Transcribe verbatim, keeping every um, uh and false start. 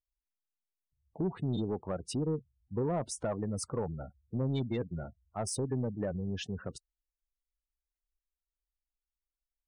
Кухня его квартиры была обставлена скромно, но не бедно, особенно для нынешних обстоятельств.